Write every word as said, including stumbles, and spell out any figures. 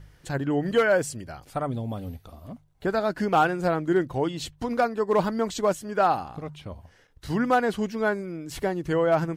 자리를 옮겨야 했습니다. 사람이 너무 많이 오니까. 게다가 그 많은 사람들은 거의 십 분 간격으로 한 명씩 왔습니다. 그렇죠. 둘만의 소중한 시간이 되어야 하는